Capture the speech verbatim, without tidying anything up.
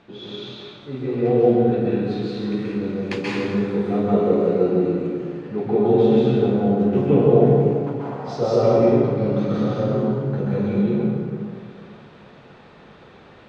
No conosco como tudo bom, sábio, carinho, carinho.